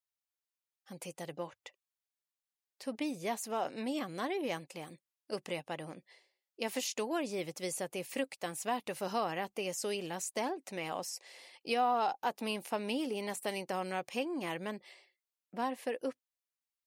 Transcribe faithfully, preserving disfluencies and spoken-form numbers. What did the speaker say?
Han tittade bort. Tobias, vad menar du egentligen? Upprepade hon. Jag förstår givetvis att det är fruktansvärt att få höra att det är så illa ställt med oss. Ja, att min familj nästan inte har några pengar, men varför upp...